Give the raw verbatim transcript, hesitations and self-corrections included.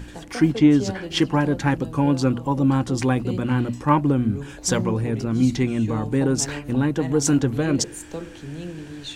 treaties, shipwriter type accords, and other matters like the banana problem. Several heads are meeting in Barbados in light of recent events.